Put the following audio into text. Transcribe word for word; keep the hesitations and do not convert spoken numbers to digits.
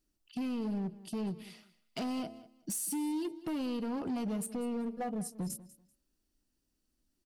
Ok, ok. Eh, sí, pero la idea es que digan la respuesta.